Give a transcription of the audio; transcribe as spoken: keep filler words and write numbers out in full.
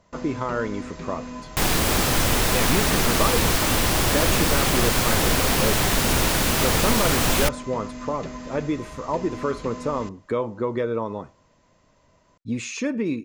not be hiring you for product. If you can provide it, that should not be the primary motivation. So if somebody just wants product, I'd be the I'll be the first one to tell them, go go get it online. You should be